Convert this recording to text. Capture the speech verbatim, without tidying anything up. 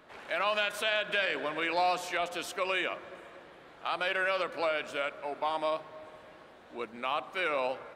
And on that sad day when we lost Justice Scalia, I made another pledge that Obama would not fill